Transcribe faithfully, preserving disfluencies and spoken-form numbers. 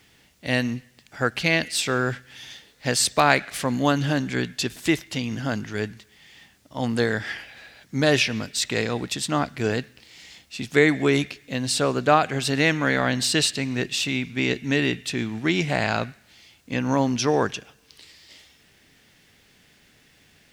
And her cancer has spiked from one hundred to fifteen hundred on their measurement scale, which is not good. She's very weak, and so the doctors at Emory are insisting that she be admitted to rehab in Rome, Georgia.